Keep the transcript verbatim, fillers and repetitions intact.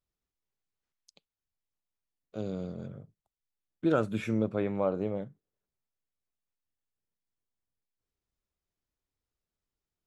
Ee, Biraz düşünme payım var değil mi?